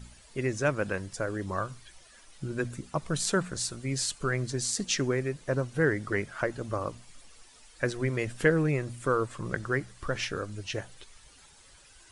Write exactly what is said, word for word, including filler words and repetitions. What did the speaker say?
"It is evident," I remarked, "that the upper surface of these springs is situated at a very great height above, as we may fairly infer from the great pressure of the jet."